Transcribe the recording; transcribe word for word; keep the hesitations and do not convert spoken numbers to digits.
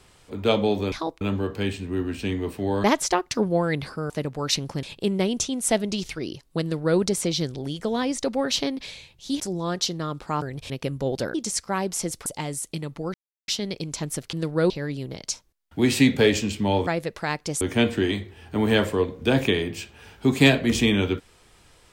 double the number of patients we were seeing before. That's Doctor Warren Hurd at Abortion Clinic. In nineteen seventy-three, when the Roe decision legalized abortion, he launched a nonprofit clinic in Boulder. He describes his as an abortion intensive in the Roe care unit. We see patients from all private practice in the country, and we have for decades, who can't be seen at the